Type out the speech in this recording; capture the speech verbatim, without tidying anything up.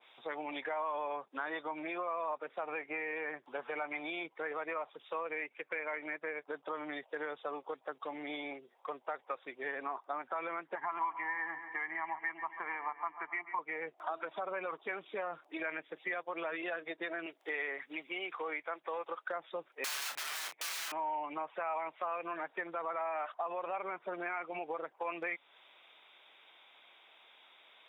No se ha comunicado nadie conmigo, a pesar de que desde la ministra y varios asesores y jefes de gabinete dentro del Ministerio de Salud cuentan con mi contacto, así que no, lamentablemente es algo que, que veníamos viendo hace bastante tiempo, que a pesar de la urgencia y la necesidad por la vida que tienen eh, mis hijos y tantos otros casos, eh, no, no se ha avanzado en una agenda para abordar la enfermedad como corresponde.